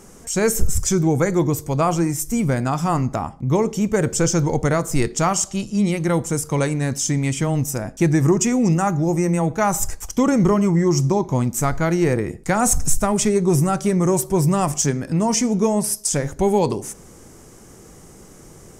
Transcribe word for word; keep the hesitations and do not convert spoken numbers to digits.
przez skrzydłowego gospodarzy Stevena Hunta. Goalkeeper przeszedł operację czaszki i nie grał przez kolejne trzy miesiące. Kiedy wrócił, na głowie miał kask, w którym bronił już do końca kariery. Kask stał się jego znakiem rozpoznawczym. Nosił go z trzech powodów.